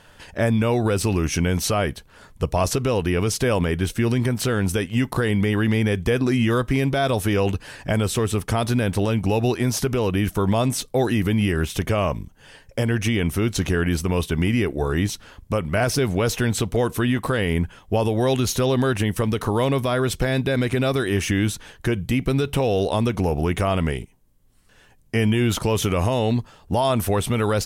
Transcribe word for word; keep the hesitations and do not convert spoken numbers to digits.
and no resolution in sight. The possibility of a stalemate is fueling concerns that Ukraine may remain a deadly European battlefield and a source of continental and global instability for months or even years to come. Energy and food security is the most immediate worries, but massive Western support for Ukraine, while the world is still emerging from the coronavirus pandemic and other issues, could deepen the toll on the global economy. In news closer to home, law enforcement arrested